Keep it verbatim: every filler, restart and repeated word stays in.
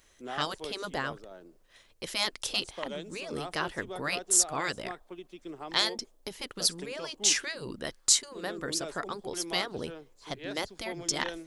how it came about, if Aunt Kate had really got her great scar there, and if it was really true that two members of her uncle's family had met their death.